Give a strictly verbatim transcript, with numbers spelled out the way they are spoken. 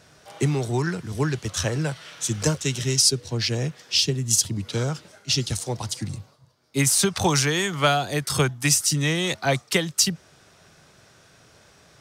Et mon rôle, le rôle de Petrel, c'est d'intégrer ce projet chez les distributeurs et chez Carrefour en particulier. Et ce projet va être destiné à quel type